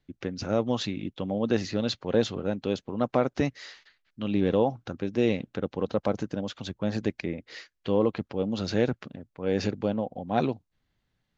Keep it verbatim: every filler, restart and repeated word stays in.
y pensábamos y, y tomamos decisiones por eso, ¿verdad? Entonces, por una parte, nos liberó, tal vez de, pero por otra parte tenemos consecuencias de que todo lo que podemos hacer eh, puede ser bueno o malo.